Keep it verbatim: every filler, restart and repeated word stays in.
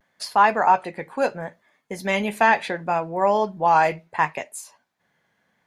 Fiber optic equipment is manufactured by World Wide Packets.